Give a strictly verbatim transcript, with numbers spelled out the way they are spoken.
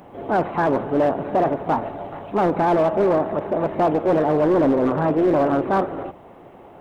وأصحابه من السلف الصالح. الله تعالى يقول والسابقون الأولون من المهاجرين والأنصار